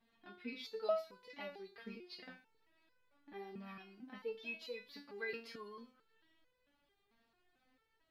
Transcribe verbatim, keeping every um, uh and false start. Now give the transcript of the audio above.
and preach the gospel to every creature. And um, I think YouTube's a great tool